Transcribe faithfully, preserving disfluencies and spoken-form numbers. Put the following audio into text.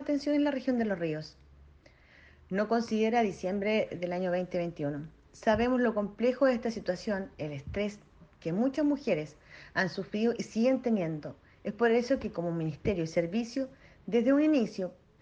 atención en la región de Los Ríos. No considera diciembre del año veinte veintiuno. Sabemos lo complejo de esta situación, el estrés que muchas mujeres han sufrido y siguen teniendo. Es por eso que como Ministerio y Servicio, desde un inicio,